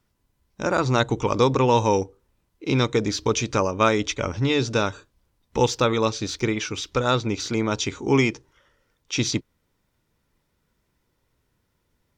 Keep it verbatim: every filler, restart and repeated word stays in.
Raz nakúkla do brlohov, inokedy spočítala vajíčka v hniezdach, postavila si skrýšu z prázdnych slímačích ulít, či si